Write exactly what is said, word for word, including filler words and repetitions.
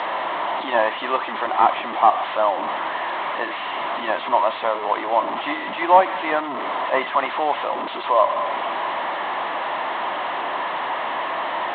you know, if you're looking for an action-packed film, it's, you know, it's not necessarily what you want. Do you, do you like the um, A twenty-four films as well?